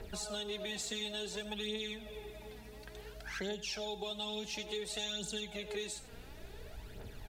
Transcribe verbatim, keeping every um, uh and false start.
на небеси и на земли, шедшего научите все языки крест.